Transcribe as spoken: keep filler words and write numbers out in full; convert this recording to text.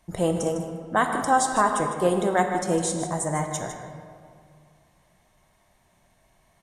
In painting, Mackintosh Patrick gained a reputation as an etcher.